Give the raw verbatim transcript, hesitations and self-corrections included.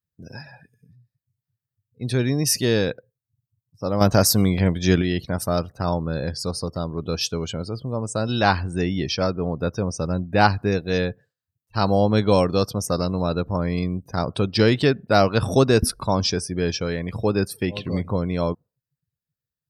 اینطوری نیست که مثلا من تصمیم میگیرم جلوی یک نفر تمام احساساتم رو داشته باشم. احساس میکنم مثلا لحظه‌ایه، شاید به مدت مثلا ده دقیقه تمام گاردات مثلا اومده پایین تا جایی که در واقع خودت کانشسی بهش، یعنی خودت فکر میکنی.